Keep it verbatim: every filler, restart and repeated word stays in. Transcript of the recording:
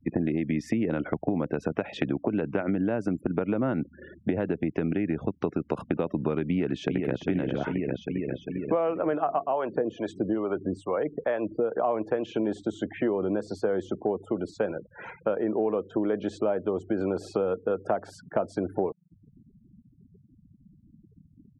مثل اي بي سي أن الحكومة ستحشد كل الدعم اللازم في البرلمان بهدف تمرير خطة التخفيضات الضريبية للشركات بنجاح. Well, I mean, our intention is to deal with it this week, and uh, our intention is to secure the necessary support through the Senate uh, in order to legislate those business uh, tax cuts in full.